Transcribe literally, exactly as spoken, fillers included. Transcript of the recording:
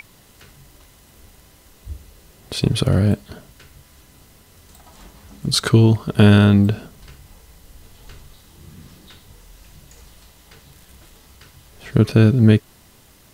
Seems alright. That's cool. And let's rotate and make